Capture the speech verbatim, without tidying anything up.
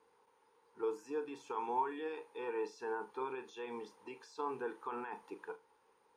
Lo zio di sua moglie era il senatore James Dixon del Connecticut.